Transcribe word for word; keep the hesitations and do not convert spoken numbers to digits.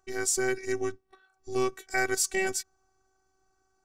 has said it would look at askance